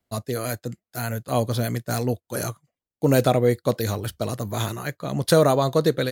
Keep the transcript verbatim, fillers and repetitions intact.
että tämä nyt aukaisee mitään lukkoja, kun ei tarvitse kotihallissa pelata vähän aikaa. Mutta seuraavaan kotipeli